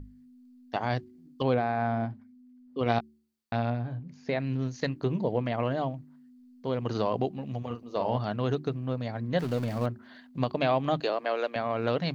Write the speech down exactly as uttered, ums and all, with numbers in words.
Trời ơi, tôi là tôi là à, sen sen cứng của con mèo luôn đấy không. Tôi là một giỏ bụng một, một giỏ hả nuôi thú cưng nuôi mèo nhất là nuôi mèo luôn. Mà có mèo ông nó kiểu mèo là mèo lớn hay